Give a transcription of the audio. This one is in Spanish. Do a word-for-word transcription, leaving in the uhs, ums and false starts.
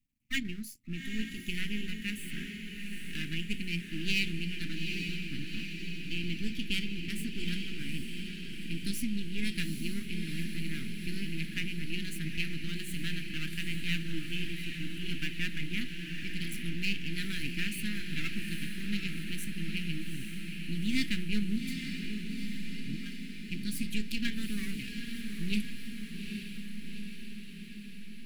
años me tuve que quedar en la casa, a raíz de que me despidieron, vino la pandemia y todo el cuento, eh, me tuve que quedar en mi casa cuidándolo a él. Entonces mi vida cambió en noventa grados. Yo de viajar en avión a Santiago todas las semanas, trabajar allá, volver, ejecutiva, para acá, para allá, me transformé en ama de casa, trabajo en plataforma y hago clases de inglés en línea. Mi vida cambió mucho. Entonces, ¿yo qué valoro ahora? Mi